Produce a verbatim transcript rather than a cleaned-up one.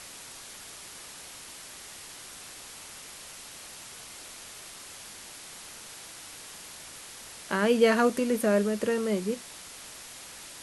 Ah, ¿y ya has utilizado el metro de Medellín?